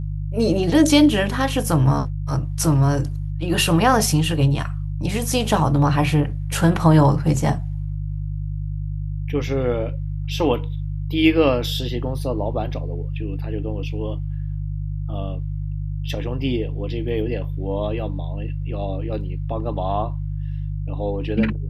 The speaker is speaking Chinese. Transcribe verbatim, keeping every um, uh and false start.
你你这个兼职它是怎么呃怎么一个什么样的形式给你啊？你是自己找的吗？还是纯朋友推荐？就是是我第一个实习公司的老板找的我，就他就跟我说，呃，小兄弟，我这边有点活要忙，要要你帮个忙，然后我觉得你